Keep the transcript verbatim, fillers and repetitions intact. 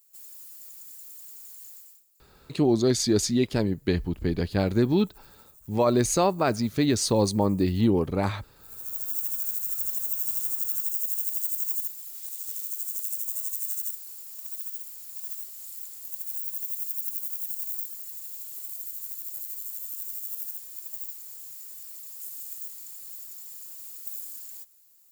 که اوضاع سیاسی یک کمی بهبود پیدا کرده بود، والسا وظیفه سازماندهی و رهبری